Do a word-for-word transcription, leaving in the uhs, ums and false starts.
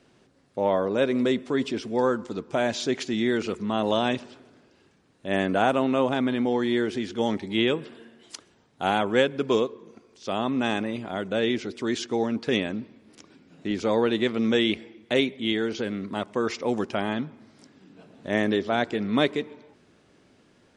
for letting me preach His Word for the past sixty years of my life. And I don't know how many more years He's going to give. I read the book, Psalm ninety, Our Days Are Three Score and Ten. He's already given me eight years in my first overtime. And if I can make it